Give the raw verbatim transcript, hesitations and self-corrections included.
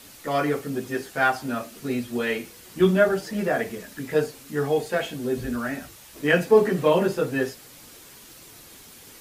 audio from the disc fast enough, please wait. You'll never see that again because your whole session lives in RAM. The unspoken bonus of this